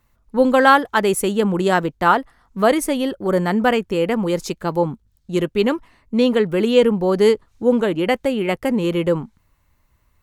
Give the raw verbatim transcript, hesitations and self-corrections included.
உங்களால் அதை செய்ய முடியாவிட்டால், வரிசையில் ஒரு நண்பரைத் தேட முயற்சிக்கவும், இருப்பினும் நீங்கள் வெளியேறும்போது உங்கள் இடத்தை இழக்க நேரிடும்.